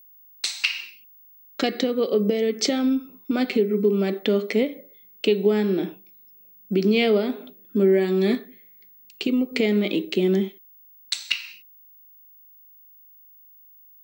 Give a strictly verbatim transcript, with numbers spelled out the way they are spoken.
Katogo obedo cam ma kirubo matoke ki gwana, binyewa, muranga ki mukene ikene.